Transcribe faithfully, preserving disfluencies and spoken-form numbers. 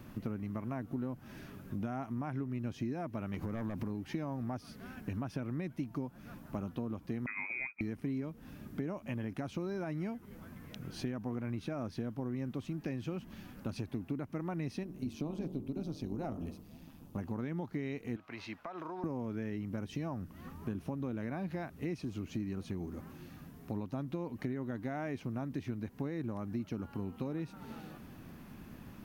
dentro del invernáculo, da más luminosidad para mejorar la producción, más, es más hermético para todos los temas de frío, pero en el caso de daño, sea por granizada, sea por vientos intensos, las estructuras permanecen y son estructuras asegurables. Recordemos que el principal rubro de inversión del Fondo de la Granja es el subsidio al seguro. Por lo tanto, creo que acá es un antes y un después, lo han dicho los productores.